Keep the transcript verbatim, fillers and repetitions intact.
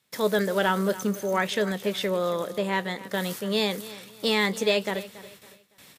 told them that what I'm looking for. I showed them the picture. Well, they haven't got anything in. And today I got a